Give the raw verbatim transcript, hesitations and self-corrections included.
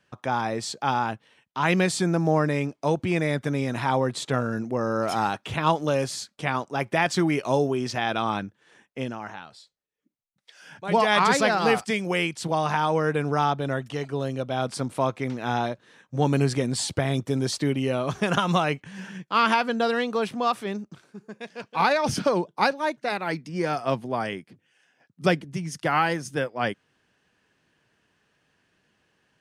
guys. Uh, Imus in the morning, Opie and Anthony and Howard Stern were uh, countless, count like that's who we always had on in our house. My well, dad just I, like uh, lifting weights while Howard and Robin are giggling about some fucking uh, woman who's getting spanked in the studio. And I'm like, I'll have another English muffin. I also, I like that idea of like, like these guys that like,